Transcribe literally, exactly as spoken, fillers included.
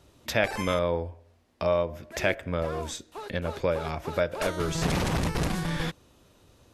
Tecmo of Tecmos in a playoff if I've ever seen one.